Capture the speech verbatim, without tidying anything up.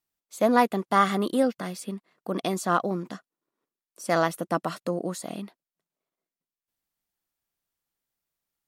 Sen laitan päähäni iltaisin, kun en saa unta. Sellaista tapahtuu usein.